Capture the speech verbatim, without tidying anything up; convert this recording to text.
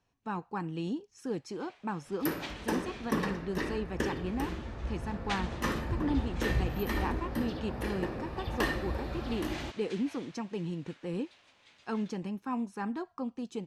vào quản lý, sửa chữa, bảo dưỡng, giám sát vận hành đường dây và trạm biến áp. Thời gian qua, các đơn vị truyền tải điện đã phát huy kịp thời các tác dụng của các thiết bị để ứng dụng trong tình hình thực tế. Ông Trần Thanh Phong, Giám đốc Công ty Truyền